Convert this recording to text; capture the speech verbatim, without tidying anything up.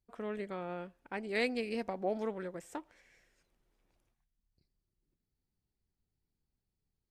그럴 리가. 아니, 여행 얘기해봐. 뭐 물어보려고 했어?